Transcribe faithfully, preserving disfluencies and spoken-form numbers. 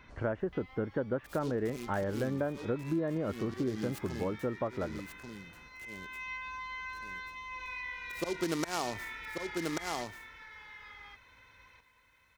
अठराशे सत्तरच्या दशका मेरेन आयर्लंडान रग्बी आनी असोसिएशन फुटबॉल चलपाक लागलो. Soap in the mouth. Soap in the mouth.